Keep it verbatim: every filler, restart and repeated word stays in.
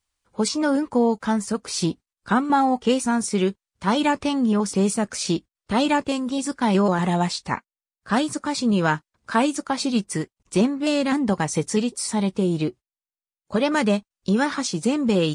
星の運行を観測し、干満を計算する平天儀を制作し、平天儀図解を表した。貝塚市には、貝塚市立全米ランドが設立されている。これまで、岩橋全米